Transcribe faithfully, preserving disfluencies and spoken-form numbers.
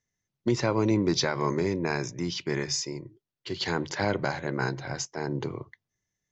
می توانیم به جوامع نزدیک برسیم که کمتر بهره‌مند هستند و